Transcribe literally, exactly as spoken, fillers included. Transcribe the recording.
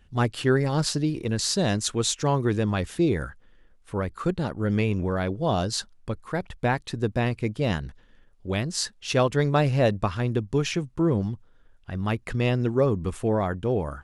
My curiosity, in a sense, was stronger than my fear, for I could not remain where I was, but crept back to the bank again, whence, sheltering my head behind a bush of broom, I might command the road before our door.